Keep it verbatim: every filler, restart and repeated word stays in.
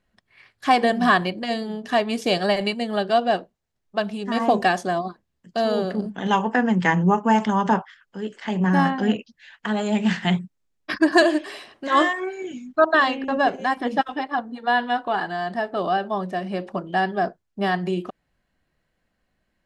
ใครเดินผ่านนิดนึงใครมีเสียงอะไรนิดนึงแล้วก็แบบบางทีใช่ไม่โฟกัสแล้วอ่ะเออถูกถูกเราก็เป็นเหมือนกันวอกแวกแล้วว่าแบบเอ้ยใครมาใช่ เอ้ยอะไรยังไง ใชเนาะ่ก็นายจริงก็แบบจริงน่าจะชอบให้ทำที่บ้านมากกว่านะถ้าเกิดว่ามองจากเหตุผลด้านแบบงานดีกว่า